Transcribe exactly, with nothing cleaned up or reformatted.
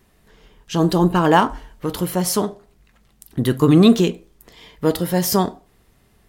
J'entends par là votre façon de communiquer, votre façon